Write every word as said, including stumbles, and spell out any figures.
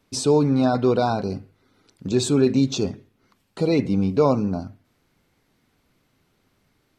sogna adorare. Gesù le dice: credimi, donna.